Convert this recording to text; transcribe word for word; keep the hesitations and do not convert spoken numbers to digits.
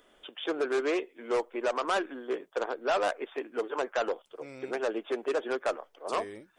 succión del bebé, lo que la mamá le traslada es el, lo que se llama el calostro, mm. que no es la leche entera, sino el calostro, ¿no? Sí.